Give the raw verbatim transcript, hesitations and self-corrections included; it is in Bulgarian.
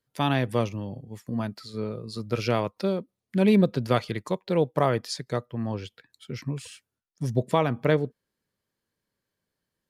Това не е важно в момента за, за държавата. Нали, имате два хеликоптера, оправите се както можете. Всъщност, в буквален превод